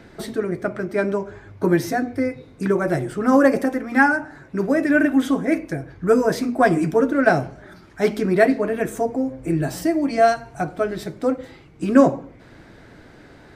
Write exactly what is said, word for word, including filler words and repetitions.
Lo que están planteando comerciantes y locatarios. Una obra que está terminada no puede tener recursos extra luego de cinco años. Y por otro lado, hay que mirar y poner el foco en la seguridad actual del sector y no